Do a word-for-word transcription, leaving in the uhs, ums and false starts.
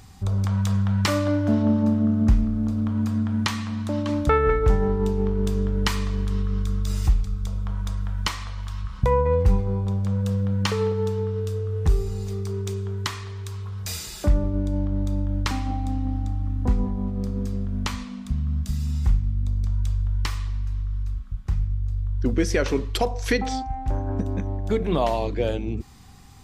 Du bist ja schon topfit. Guten Morgen.